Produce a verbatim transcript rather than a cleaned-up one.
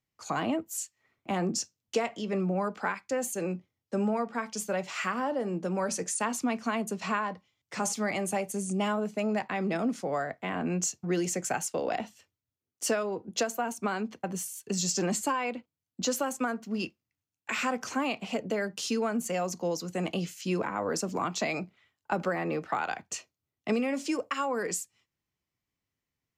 clients and get even more practice. And the more practice that I've had and the more success my clients have had, customer insights is now the thing that I'm known for and really successful with. So just last month, this is just an aside, just last month, we had a client hit their Q one sales goals within a few hours of launching a brand new product. I mean, in a few hours.